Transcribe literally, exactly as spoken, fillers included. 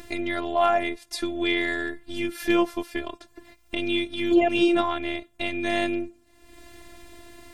in your life to where you feel fulfilled and you, you yep. lean on it, and then